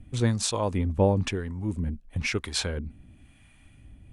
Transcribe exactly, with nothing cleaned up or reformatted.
Tarzan saw the involuntary movement and shook his head.